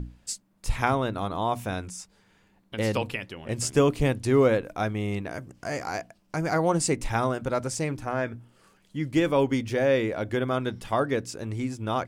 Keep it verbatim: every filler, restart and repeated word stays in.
talent on offense. And, and still can't do anything. And still can't do it. I mean, I I, I, I want to say talent, but at the same time, you give O B J a good amount of targets, and he's not